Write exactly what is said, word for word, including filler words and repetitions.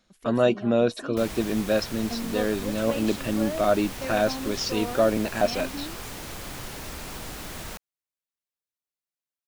Unlike most collective investments, there is no independent body tasked with safeguarding the assets.